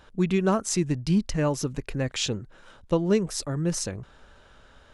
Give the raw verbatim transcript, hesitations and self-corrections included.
We do not see the details of the connection. The links are missing.